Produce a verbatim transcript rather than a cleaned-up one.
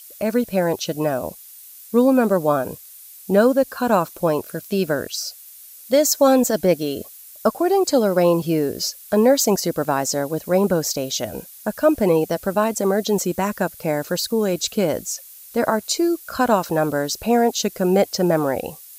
every parent should know. Rule number one, know the cutoff point for fevers. This one's a biggie. According to Lorraine Hughes, a nursing supervisor with Rainbow Station, a company that provides emergency backup care for school-age kids, there are two cutoff numbers parents should commit to memory.